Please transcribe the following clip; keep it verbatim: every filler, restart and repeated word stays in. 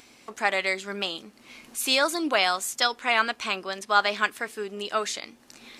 predators remain. Seals and whales still prey on the penguins while they hunt for food in the ocean.